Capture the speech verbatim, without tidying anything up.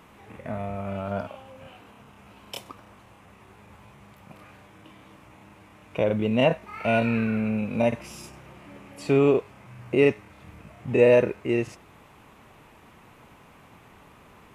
uh, cabinet, and next to it there is